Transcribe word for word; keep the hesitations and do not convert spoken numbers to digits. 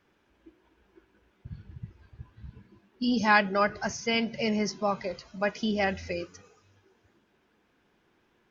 He had not a cent in his pocket, but he had faith.